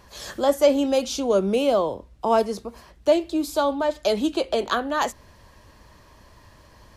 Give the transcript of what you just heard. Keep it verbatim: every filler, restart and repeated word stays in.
Let's say he makes you a meal. Oh, I just, thank you so much. And he could, and I'm not